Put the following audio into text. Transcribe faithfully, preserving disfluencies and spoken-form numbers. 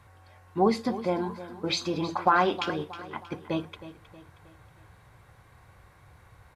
Most of them were staring quietly at the big